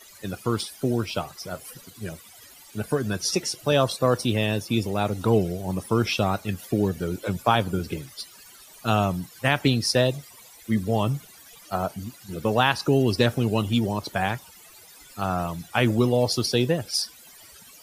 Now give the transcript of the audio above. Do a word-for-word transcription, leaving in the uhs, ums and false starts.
in the first four shots. You know, in the first, in the six playoff starts he has, he has allowed a goal on the first shot in four of those, in five of those games. Um, that being said, we won. Uh, you know, the last goal is definitely one he wants back. Um, I will also say this.